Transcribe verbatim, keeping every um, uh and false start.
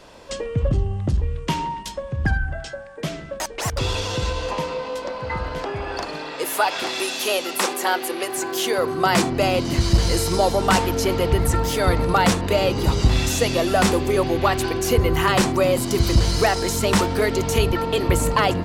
If I could be candid, sometimes I'm insecure, my bad. It's more on my agenda than securing my bag, yo. Say I love the real, but watch pretending high res. Different rappers, same regurgitated endless I